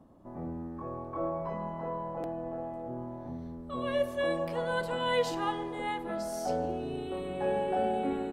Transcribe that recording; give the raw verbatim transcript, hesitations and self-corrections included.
I think that I shall never see